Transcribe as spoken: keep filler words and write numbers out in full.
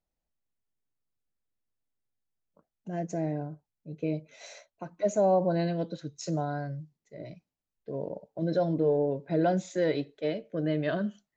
맞아요. 이게 밖에서 보내는 것도 좋지만 이제 또 어느 정도 밸런스 있게 보내면